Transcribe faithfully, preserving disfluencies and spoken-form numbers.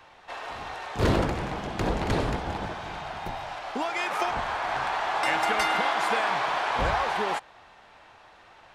Looking for... It's going to cross them. Well,